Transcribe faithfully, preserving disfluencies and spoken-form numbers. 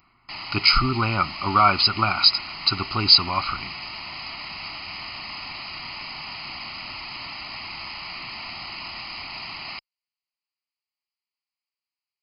The true Lamb arrives at last to the place of offering.